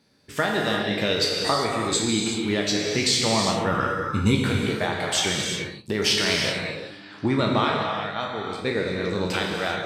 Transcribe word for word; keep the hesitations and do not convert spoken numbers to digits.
Befriended them because partway through this week, we actually had a big storm on the river, and they couldn't get back upstream. They were stranded. We went by them. Our outboard was bigger than their little tiny wreck.